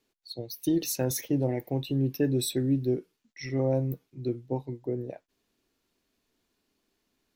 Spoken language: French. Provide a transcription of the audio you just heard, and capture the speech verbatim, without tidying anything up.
Son style s'inscrit dans la continuité de celui de Joan de Borgoña.